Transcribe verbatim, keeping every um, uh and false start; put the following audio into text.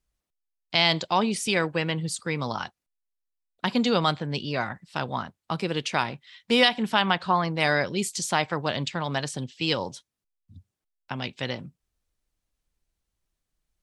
and all you see are women who scream a lot. I can do a month in the E R if I want. I'll give it a try. Maybe I can find my calling there, or at least decipher what internal medicine field I might fit in.